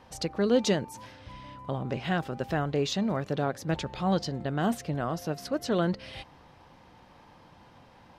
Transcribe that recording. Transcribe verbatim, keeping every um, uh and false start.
religions. Well, on behalf of the Foundation Orthodox Metropolitan Damaskinos of Switzerland,